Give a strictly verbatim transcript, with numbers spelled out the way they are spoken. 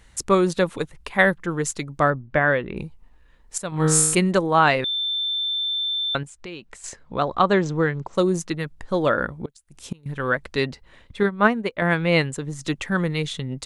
disposed of with characteristic barbarity. Some were skinned alive on stakes, while others were enclosed in a pillar which the king had erected to remind the Aramaeans of his determination to